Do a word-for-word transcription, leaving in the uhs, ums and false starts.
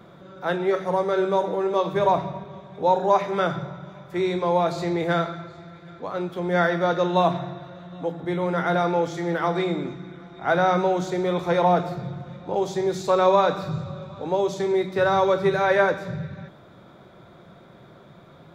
أن يحرم المرء المغفرة والرحمة في مواسمها. وأنتم يا عباد الله مقبلون على موسم عظيم، على موسم الخيرات، موسم الصلوات وموسم تلاوة الآيات.